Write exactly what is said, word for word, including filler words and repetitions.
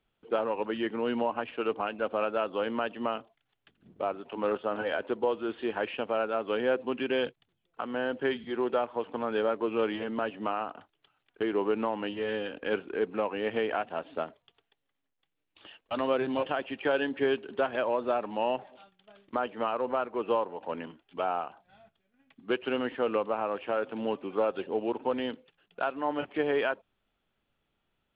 در واقع به یک نوعی ما هشتاد و پنج نفر از اعضای مجمع براتون برسن هیئت بازرسی، هشت نفر از اعضای هیئت مدیره همه پیگیر و درخواست کننده برگزاری مجمع پیرو به نامه ابلاغی هیئت هستند. بنابراین ما تاکید کردیم که ده آذر ماه مجمع رو برگزار بکنیم و بتونیم انشاءالله به هر شرایط موجود ازش عبور کنیم. در نامه که هیئت